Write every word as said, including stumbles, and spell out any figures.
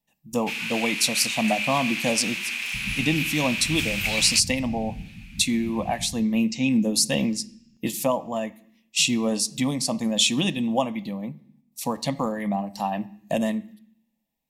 the the weight starts to come back on, because it it didn't feel intuitive or sustainable to actually maintain those things. It felt like she was doing something that she really didn't want to be doing for a temporary amount of time, and then